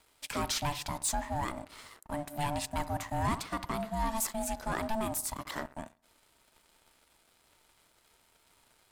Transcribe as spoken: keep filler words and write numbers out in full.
statt schlechter zu hören. Und wer nicht mehr gut hört, hat ein höheres Risiko, an Demenz zu erkranken.